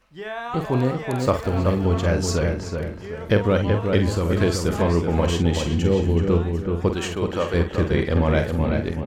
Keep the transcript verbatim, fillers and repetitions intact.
ساختمون مجزا. ابراهیم الیزابت استفان رو با ماشینش اینجا آورد و خودش تو اتاق ابتدای عمارت مانده.